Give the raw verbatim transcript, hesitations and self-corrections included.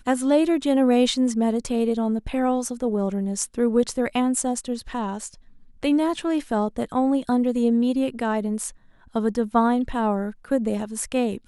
As later generations meditated on the perils of the wilderness through which their ancestors passed, they naturally felt that only under the immediate guidance of a divine power could they have escaped.